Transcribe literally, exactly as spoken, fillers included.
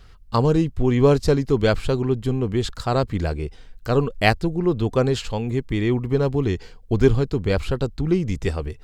আমার এই পরিবার চালিত ব্যবসাগুলোর জন্য বেশ খারাপই লাগে, কারণ এতগুলো দোকানের সঙ্ঘে পেরে উঠবে না বলে ওদের হয়তো ব্যবসাটা তুলেই দিতে হবে।